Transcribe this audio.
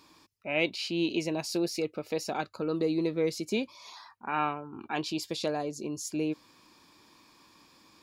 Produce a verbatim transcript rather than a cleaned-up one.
right? She is an associate professor at Columbia University, um, and she specializes in slavery.